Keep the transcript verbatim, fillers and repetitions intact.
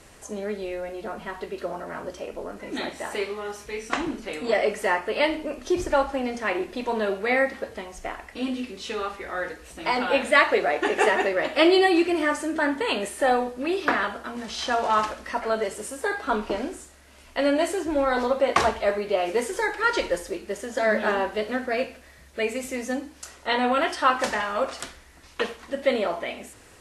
it's near you and you don't have to be going around the table and things nice. like that. Save a lot of space on the table. Yeah, exactly. And keeps it all clean and tidy. People know where to put things back. And you can show off your art at the same and time. Exactly right, exactly right. And you know, you can have some fun things. So we have, I'm going to show off a couple of this. This is our pumpkins. And then this is more a little bit like every day. This is our project this week. This is our mm-hmm. uh, Vintner Grape Lazy Susan. And I want to talk about the, the finial things.